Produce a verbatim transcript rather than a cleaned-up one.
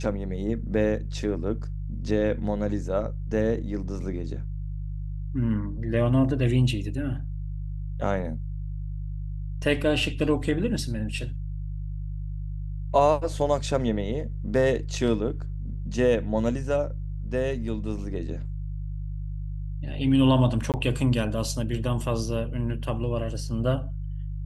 akşam yemeği, B. Çığlık, C. Mona Lisa, D. Yıldızlı Gece. Hmm, Leonardo da Vinci'ydi değil mi? Aynen. Tekrar şıkları okuyabilir misin benim için? A. Son akşam yemeği, B. Çığlık, C. Mona Lisa, D. Yıldızlı Gece. Ya, emin olamadım. Çok yakın geldi aslında. Birden fazla ünlü tablo var arasında.